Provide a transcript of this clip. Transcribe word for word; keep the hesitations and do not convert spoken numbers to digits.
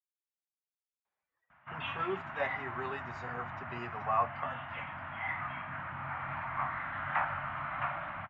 He proved that he really deserved to be the wild card pick.